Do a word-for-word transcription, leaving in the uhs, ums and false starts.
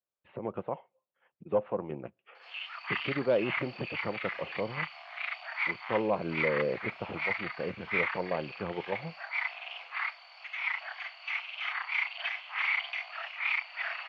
السمكة صح، تزفّر منّك، تبتدي بقى إيه، تمسك السمكة تقشّرها وتطلّع ال تفتح البطن بتاعتها كده تطلّع اللي فيها بالراحة.